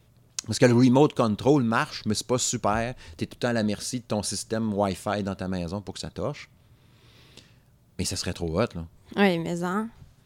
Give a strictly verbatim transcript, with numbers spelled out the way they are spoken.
Parce que le remote control marche, mais c'est pas super. Tu es tout le temps à la merci de ton système Wi-Fi dans ta maison pour que ça torche. Mais ça serait trop hot, là. Oui, mais hein.